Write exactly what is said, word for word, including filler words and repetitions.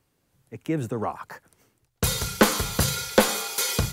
It gives the rock.